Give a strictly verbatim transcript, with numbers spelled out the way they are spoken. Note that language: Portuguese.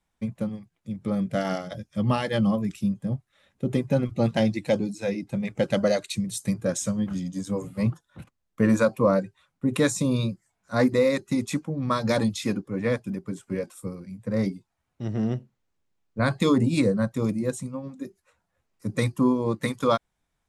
tentando implantar, é uma área nova aqui, então. Estou tentando implantar indicadores aí também para trabalhar com o time de sustentação e de desenvolvimento, para eles atuarem. Porque, assim, a ideia é ter, tipo, uma garantia do projeto, depois que o projeto for entregue. Uhum. Na teoria, na teoria, assim, não... Eu tento, tento